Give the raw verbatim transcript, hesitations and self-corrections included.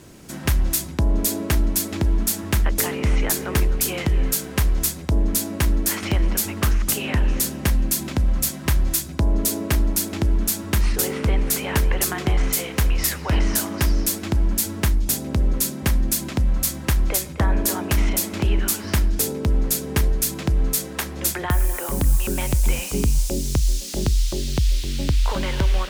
Acariciando mi piel, haciéndome cosquillas. Su esencia permanece en mis huesos, tentando a mis sentidos, nublando mi mente con el humo